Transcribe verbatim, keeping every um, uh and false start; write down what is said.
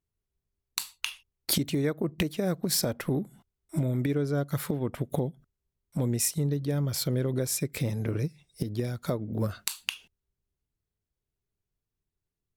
Kityo yakutte kyakusatu mu mbiro z'akafubutuko mu misinde gy'amasomero ga sekendule egyakaggwa.